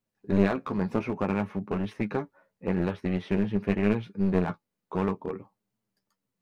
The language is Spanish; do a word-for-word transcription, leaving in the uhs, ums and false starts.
Leal comenzó su carrera futbolística en las divisiones inferiores de la Colo-Colo.